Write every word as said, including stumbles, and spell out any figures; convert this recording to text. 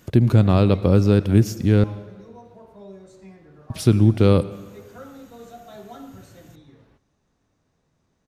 auf dem Kanal dabei seid, wisst ihr, absoluter